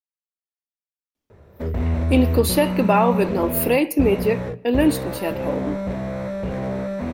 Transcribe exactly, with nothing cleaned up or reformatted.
Yn it Konsertgebou wurdt no freedtemiddei in lunsjkonsert holden.